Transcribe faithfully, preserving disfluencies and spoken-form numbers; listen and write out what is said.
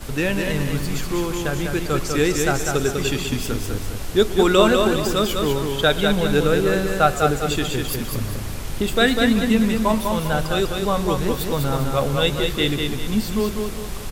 مدرن امروزیش رو شبیه به تاکسی‌های صد سال پیشش می‌سازه. یه کلاه پلیساش رو شبیه مدل‌های صد سال پیشش می‌کنه. کشوری که میگه میخوام سنت‌های خوبم رو حفظ کنم و اونایی که خیلی خوب نیست رو